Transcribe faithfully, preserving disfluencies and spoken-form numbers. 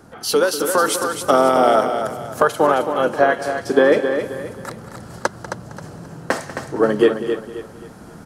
So that's the first uh, first one I've unpacked today. We're going to get